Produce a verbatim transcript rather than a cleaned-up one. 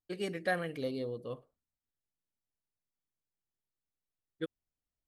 लेकिन रिटायरमेंट लेंगे वो तो।